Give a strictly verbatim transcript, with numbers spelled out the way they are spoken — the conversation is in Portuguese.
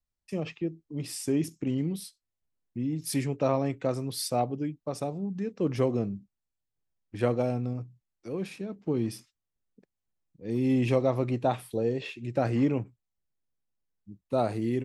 Sim, eu acho que uns seis primos e se juntava lá em casa no sábado e passava o dia todo jogando. Jogando. Oxe, é, pois. E jogava Guitar Flash, Guitar Hero, Guitar Hero.